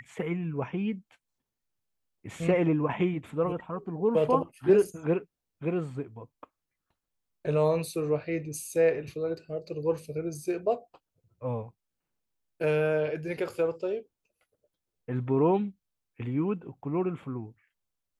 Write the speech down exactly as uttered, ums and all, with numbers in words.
السائل الوحيد مم. السائل الوحيد في درجة حرارة الغرفة بيعتبر غير فلز. غير غير الزئبق. العنصر الوحيد السائل في درجة حرارة الغرفة غير الزئبق. اه آه، اديني كده اختيارات طيب. البروم، اليود، الكلور، الفلور.